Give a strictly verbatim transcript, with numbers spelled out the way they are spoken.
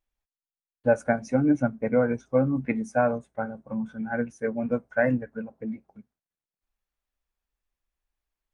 Las canciones anteriores fueron utilizados para promocionar el segundo tráiler de la película.